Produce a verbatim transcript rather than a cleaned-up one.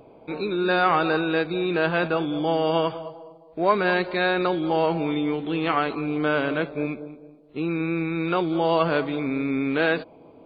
إلا على الذين هدى الله وما كان الله ليضيع إيمانكم إن الله بالناس